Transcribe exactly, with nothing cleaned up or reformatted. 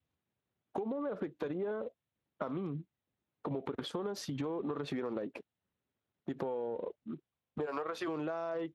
¿cómo me afectaría a mí como persona si yo no recibiera un like? Tipo, mira, no recibo un like,